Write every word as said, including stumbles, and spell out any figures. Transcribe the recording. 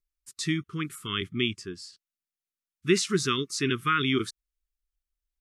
two point five meters. This results in a value of